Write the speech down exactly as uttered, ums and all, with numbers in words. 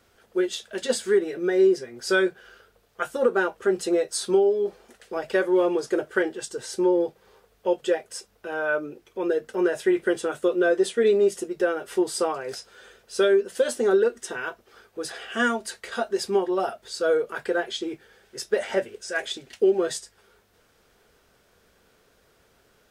which are just really amazing. So I thought about printing it small, like everyone was going to print just a small object um, on their on their three D printer, and I thought, no, this really needs to be done at full size. So the first thing I looked at was how to cut this model up so I could actually, it's a bit heavy, it's actually almost